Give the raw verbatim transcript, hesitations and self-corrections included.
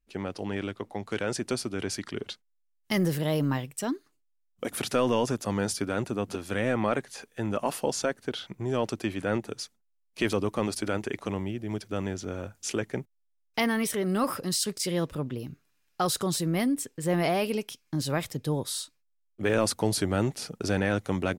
met oneerlijke concurrentie tussen de recycleurs. En de vrije markt dan? Ik vertelde altijd aan mijn studenten dat de vrije markt in de afvalsector niet altijd evident is. Ik geef dat ook aan de studenten economie, die moeten dan eens uh, slikken. En dan is er nog een structureel probleem. Als consument zijn we eigenlijk een zwarte doos. Wij als consument zijn eigenlijk een black